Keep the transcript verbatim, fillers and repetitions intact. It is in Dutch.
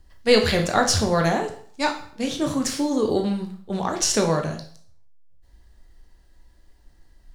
Ben je op een gegeven moment arts geworden, hè? Ja. Weet je nog hoe het voelde om, om arts te worden?